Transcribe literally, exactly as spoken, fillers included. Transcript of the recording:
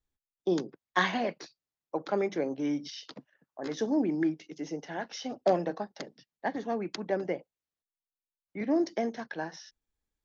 in ahead of coming to engage on it. So when we meet, it is interaction on the content. That is why we put them there. You don't enter class